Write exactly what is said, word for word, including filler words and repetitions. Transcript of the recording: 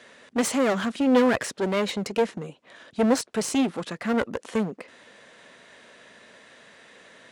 Miss Hale, have you no explanation to give me? You must perceive what I cannot but think.